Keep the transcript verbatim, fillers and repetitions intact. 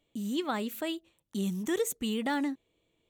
ഈ വൈഫൈ എന്തൊരു സ്പീഡാണ്!